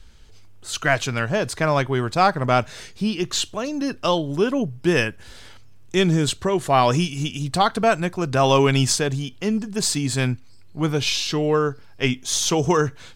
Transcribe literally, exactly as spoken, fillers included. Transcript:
scratching their heads, kind of like we were talking about. He explained it a little bit in his profile. He, he he talked about Nick Lodolo, and he said he ended the season with a sore, a sore